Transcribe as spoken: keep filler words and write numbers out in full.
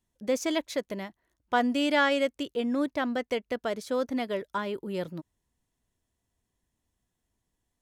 ദശലക്ഷത്തിന് പന്തീരായിരത്തിഎണ്ണൂറ്റമ്പത്തെട്ട് പരിശോധനകൾ ആയി ഉയർന്നു.